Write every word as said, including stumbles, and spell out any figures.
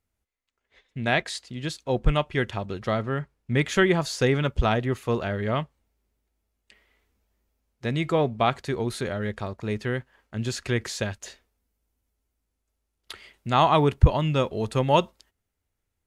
Next, you just open up your tablet driver. Make sure you have saved and applied your full area. Then you go back to O S U area calculator and just click set. Now I would put on the auto mod.